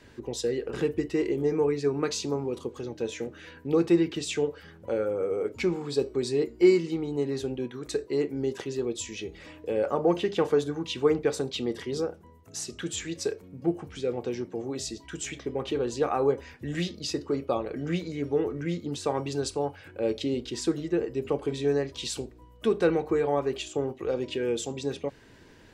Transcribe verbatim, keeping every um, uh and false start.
je vous conseille, répétez et mémorisez au maximum votre présentation, notez les questions euh, que vous vous êtes posées, éliminez les zones de doute et maîtrisez votre sujet. Euh, un banquier qui est en face de vous, qui voit une personne qui maîtrise, c'est tout de suite beaucoup plus avantageux pour vous et c'est tout de suite le banquier va se dire ah ouais, lui il sait de quoi il parle, lui il est bon, lui il me sort un business plan euh, qui, est, qui est solide, des plans prévisionnels qui sont totalement cohérents avec son, avec, euh, son business plan.